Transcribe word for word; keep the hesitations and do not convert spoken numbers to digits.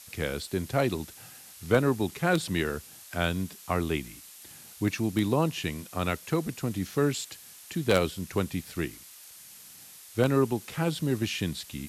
podcast entitled Venerable Casimir and Our Lady, which will be launching on October twenty-first, two thousand twenty-three. Venerable Casimir Wyszyński